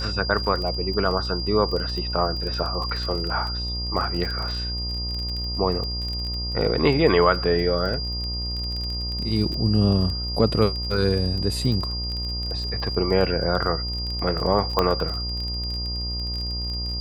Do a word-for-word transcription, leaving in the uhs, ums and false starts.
a sacar por la película más antigua, pero sí estaba entre esas dos que son las más viejas. Bueno, eh, venís bien igual, te digo, ¿eh? Y uno, cuatro de, de cinco. Es, este primer error. Bueno, vamos con otro.